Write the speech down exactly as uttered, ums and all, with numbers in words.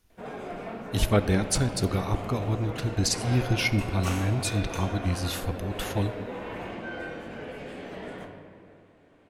Ich war derzeit sogar Abgeordnete des irischen Parlaments und habe dieses Verbot voll